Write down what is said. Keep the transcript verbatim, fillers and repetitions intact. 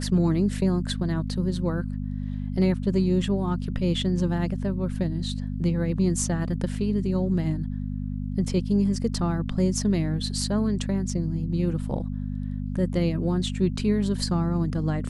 next morning, Felix went out to his work, and after the usual occupations of Agatha were finished, the Arabian sat at the feet of the old man, and taking his guitar, played some airs so entrancingly beautiful that they at once drew tears of sorrow and delight